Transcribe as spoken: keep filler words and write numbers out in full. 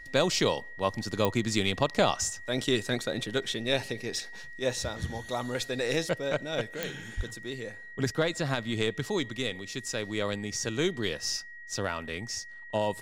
Belshaw, welcome to the Goalkeepers Union podcast. Thank you. Thanks for that introduction. Yeah, I think it's, yeah, sounds more glamorous than it is, but no, great. Good to be here. Well, it's great to have you here. Before we begin, we should say we are in the salubrious surroundings of